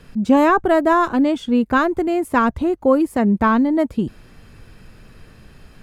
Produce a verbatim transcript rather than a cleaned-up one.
જયાપ્રદા અને શ્રીકાંતને સાથે કોઈ સંતાન નથી.